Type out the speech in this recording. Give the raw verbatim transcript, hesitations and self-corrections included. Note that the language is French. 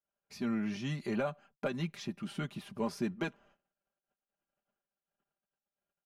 vaccinologie, et là, panique chez tous ceux qui se pensaient bêtes